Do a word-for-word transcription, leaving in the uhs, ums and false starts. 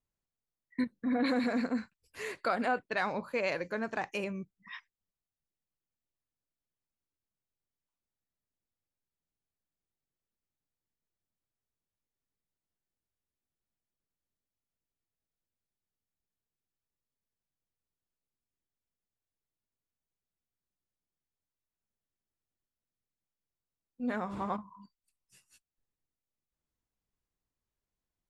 Con otra mujer, con otra em. No.